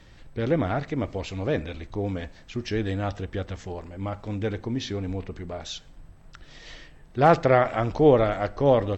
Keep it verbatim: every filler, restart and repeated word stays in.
per le marche, ma possono venderli come succede in altre piattaforme, ma con delle commissioni molto più basse. L'altro ancora accordo